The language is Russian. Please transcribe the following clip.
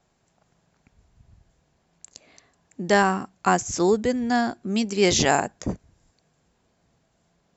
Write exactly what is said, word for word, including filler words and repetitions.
да особенно медвежат